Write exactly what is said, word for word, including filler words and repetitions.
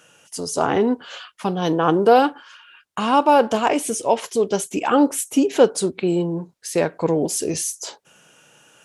zu sein voneinander. Aber da ist es oft so, dass die Angst, tiefer zu gehen, sehr groß ist.